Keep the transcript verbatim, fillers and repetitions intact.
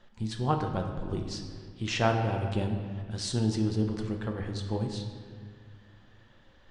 He's wanted by the police, he shouted out again as soon as he was able to recover his voice.